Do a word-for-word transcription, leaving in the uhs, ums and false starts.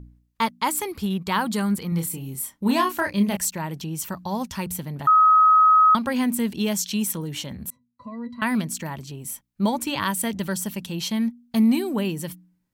At S and P Dow Jones Indices, we offer index strategies for all types of investment, comprehensive E S G solutions, core retirement strategies, multi-asset diversification, and new ways of